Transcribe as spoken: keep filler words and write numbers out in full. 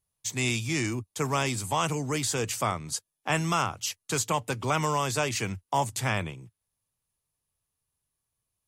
near you to raise vital research funds and march to stop the glamorisation of tanning.